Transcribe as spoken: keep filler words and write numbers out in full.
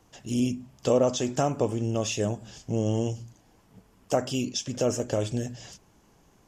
I to raczej tam powinno się taki szpital zakaźny